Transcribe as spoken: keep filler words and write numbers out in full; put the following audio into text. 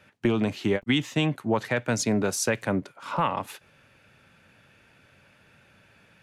building here. We think what happens in the second half